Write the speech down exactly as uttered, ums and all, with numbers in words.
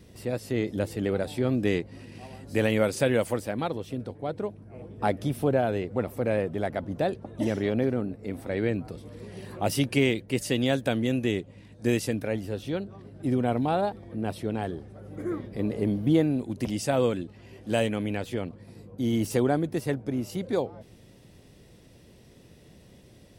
Se hace la celebración de, del aniversario de la Fuerza de Mar, doscientos cuatro, aquí fuera de, bueno, fuera de, de la capital y en Río Negro, en, en Fraiventos. Así que, que es señal también de, de descentralización y de una armada nacional, en, en bien utilizado el, la denominación. Y seguramente es el principio